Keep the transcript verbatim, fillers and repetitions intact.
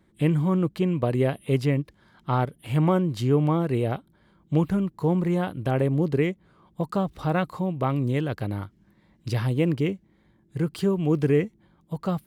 ᱮᱱᱦᱚᱸ ᱱᱩᱠᱤᱱ ᱵᱟᱨᱭᱟ ᱮᱡᱮᱱᱴ ᱟᱨ ᱦᱮᱢᱟᱱᱡᱤᱳᱢᱟ ᱨᱮᱭᱟᱜ ᱢᱩᱴᱷᱟᱹᱱ ᱠᱚᱢ ᱨᱮᱭᱟᱜ ᱫᱟᱲᱮ ᱢᱩᱫᱽᱨᱮ ᱚᱠᱟ ᱯᱷᱟᱨᱟᱠ ᱦᱚᱸ ᱵᱟᱝ ᱧᱮᱞ ᱟᱠᱟᱱᱟ ᱾ ᱡᱟᱦᱟᱭᱮᱱ ᱜᱮ, ᱨᱩᱠᱷᱤᱭᱟᱹᱣ ᱢᱩᱫᱽᱨᱮ ᱚᱠᱟ